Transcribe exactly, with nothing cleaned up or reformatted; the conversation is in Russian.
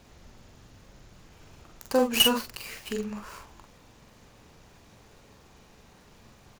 топ жестких фильмов